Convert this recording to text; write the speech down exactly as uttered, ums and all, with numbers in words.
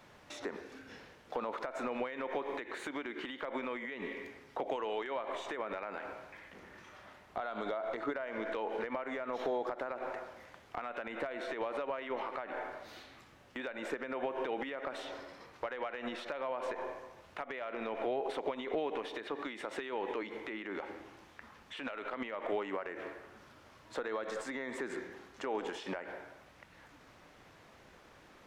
しても、この二つの燃え残ってくすぶる切り株のゆえに心を弱くしてはならない。アラムがエフライムとレマルヤの子を語らってあなたに対して災いを図り、ユダに攻め上って脅かし、我々に従わせ、タベアルの子をそこに王として即位させようと言っているが、主なる神はこう言われる。それは実現せず成就しない。